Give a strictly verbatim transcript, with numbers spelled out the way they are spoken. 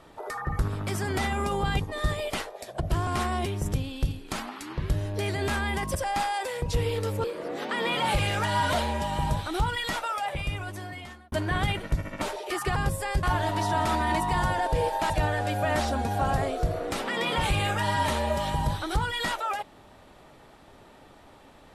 Isn't there a white knight, a pious deed? Lead the night to turn and dream of what I need a hero. I'm holding out for a hero till the end of the night. He's got sent out to be strong and he's gotta be fast, gotta be fresh from the fight. I need a hero. I'm holding out for a